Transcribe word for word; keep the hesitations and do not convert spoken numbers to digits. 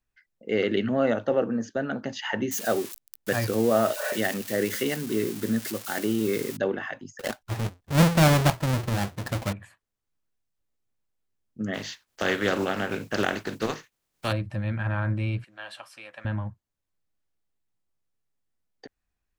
آآ لإن هو يعتبر بالنسبة لنا ما كانش حديث أوي، بس أيوه. هو يعني تاريخيًا ب بنطلق عليه دولة حديثة يعني. صحيح، وأنت وضّحت النقطة على فكرة كويس. ماشي، طيب يالّا أنا أنت اللي عليك الدور. طيب تمام، أنا عندي في دماغي شخصية، تمام أهو.